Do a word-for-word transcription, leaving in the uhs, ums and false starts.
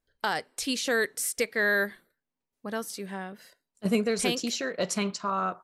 uh, t-shirt, sticker. What else do you have? I think there's tank. a t-shirt, a tank top,